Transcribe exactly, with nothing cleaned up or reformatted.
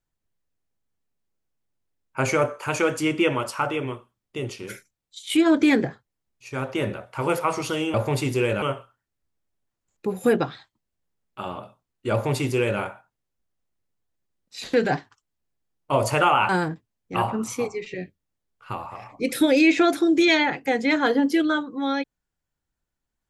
它需要它需要接电吗？插电吗？电池需要电的，需要电的，它会发出声音，遥控器之类的吗？不会吧？啊、遥控器之类的。是的，哦，猜到了。嗯，遥控器就好好是好好好。一通一说通电，感觉好像就那么